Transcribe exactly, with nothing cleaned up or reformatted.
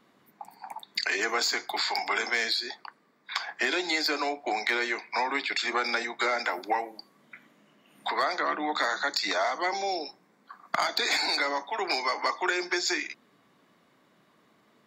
eyebase Kufu mu Bulemeezi era nnyinza n'okwongerayo n'olwekyo tuli bannayuganda wawu kubanga waliwo kaakati abamu ate nga bakulu mu bakulembeze